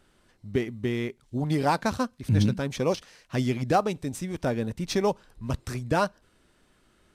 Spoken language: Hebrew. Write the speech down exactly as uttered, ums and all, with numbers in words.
ב- ב- הוא נראה ככה לפני mm-hmm. שנתיים שלוש, הירידה באינטנסיביות ההגנתית שלו מטרידה